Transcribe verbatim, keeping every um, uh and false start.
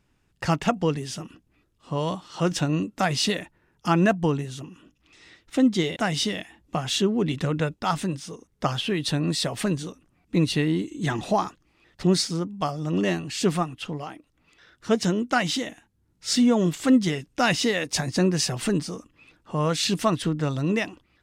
catabolism 和合成代谢 anabolism。 分解代谢把食物里头的大分子打碎成小分子，并且氧化，同时把能量释放出来。合成代谢是用分解代谢产生的小分子和释放出的能量